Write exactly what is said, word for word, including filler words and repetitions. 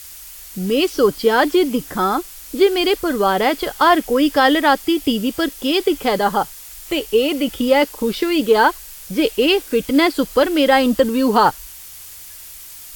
में सोचेआ जे दिक्खां जे मेरे परोआरै च हर कोई कल्ल राती टीवी पर केह् दिक्खै दा हा ते एह् दिक्खियै खुश होई गेआ जे एह् फिटनैस्स उप्पर मेरा इंटरव्यू हा।